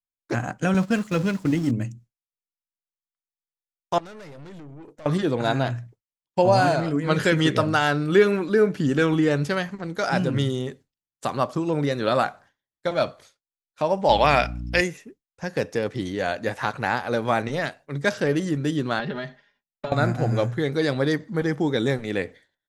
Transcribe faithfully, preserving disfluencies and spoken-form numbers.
อ่าแล้วแล้วเพื่อนแล้วเพื่อนคุณได้ยินไหมตอนนั้นน่ะยังไม่รู้ตอนที่อยู่ตรงอ่านั้นน่ะเพอ๋อราะว่ายังไม่รู้ยังไม่ได้มันเคยมีคุยกันตำนานเรื่องเรื่องผีในโรงเรียนใช่ไหมมันก็อืมอาจจะมีสำหรับทุกโรงเรียนอยู่แล้วล่ะก็แบบเขาก็บอกว่าเอ้ยถ้าเกิดเจอผีอ่ะอย่าทักนะอะไรประมาณเนี้ยมันก็เคยได้ยินได้ยินมาใช่ไหมตอนอ่านั้นผอ่ามกับเพื่อนก็ยังไม่ได้ไม่ได้พูดกันเรื่องนี้เลย